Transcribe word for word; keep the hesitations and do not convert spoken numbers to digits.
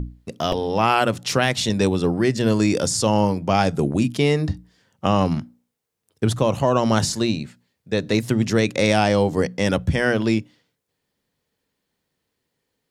a lot of traction. There was originally a song by The Weeknd. Um, it was called Heart on My Sleeve that they threw Drake A I over, and apparently